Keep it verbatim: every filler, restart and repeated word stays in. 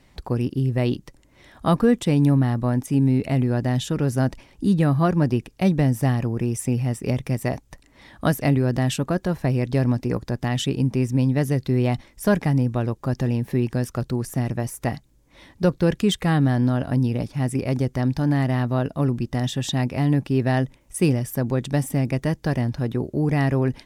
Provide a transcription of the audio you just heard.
kori éveit. A Kölcsei nyomában című előadás sorozat így a harmadik, egyben záró részéhez érkezett. Az előadásokat a Fehérgyarmati Oktatási Intézmény vezetője, Szarkáné Balogh Katalin főigazgató szervezte. doktor Kiss Kálmánnal, a Nyíregyházi Egyetem tanárával, Alubi Társaság elnökével Széles Szabolcs beszélgetett a rendhagyó óráról,